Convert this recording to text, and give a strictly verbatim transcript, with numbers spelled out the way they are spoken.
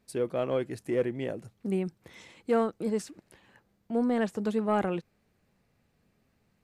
se, joka on oikeasti eri mieltä. Niin. Joo, ja siis mun mielestä on tosi vaarallista